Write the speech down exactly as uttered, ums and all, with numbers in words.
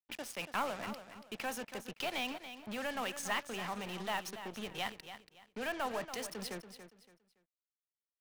interesting element, because at the beginning, you don't know exactly how many laps it will be in the end. You don't know what distance you're